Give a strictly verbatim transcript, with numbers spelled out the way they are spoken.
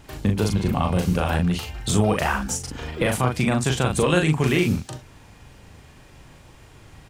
nimmt das mit dem Arbeiten daheim nicht so ernst. Er fragt die ganze Stadt, soll er den Kollegen